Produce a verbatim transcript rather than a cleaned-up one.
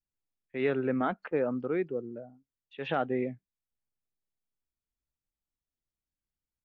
هي اللي معاك اندرويد ولا شاشة عادية؟